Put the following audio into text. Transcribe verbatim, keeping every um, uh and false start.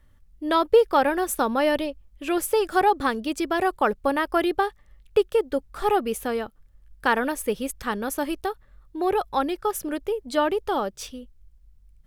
ନବୀକରଣ ସମୟରେ ରୋଷେଇ ଘର ଭାଙ୍ଗିଯିବାର କଳ୍ପନା କରିବା ଟିକେ ଦୁଃଖର ବିଷୟ, କାରଣ ସେହି ସ୍ଥାନ ସହିତ ମୋର ଅନେକ ସ୍ମୃତି ଜଡ଼ିତ ଅଛି